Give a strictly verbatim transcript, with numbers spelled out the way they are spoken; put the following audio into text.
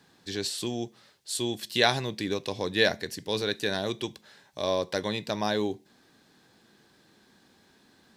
že sú, sú vtiahnutí do toho deja. Keď si pozrete na YouTube, uh, tak oni tam majú